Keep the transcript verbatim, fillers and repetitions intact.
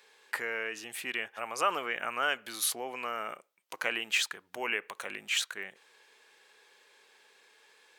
К Земфире Рамазановой она, безусловно, поколенческая, более поколенческая.